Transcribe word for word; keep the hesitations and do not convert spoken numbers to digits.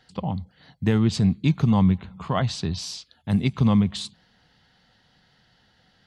storm. There is an economic crisis, an economic